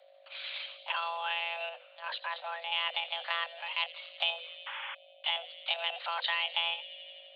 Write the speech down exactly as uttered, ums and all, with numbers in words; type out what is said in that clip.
Og, øh, og spørgsmålet er, det er jo klart, at det, det, det man foretager i dag,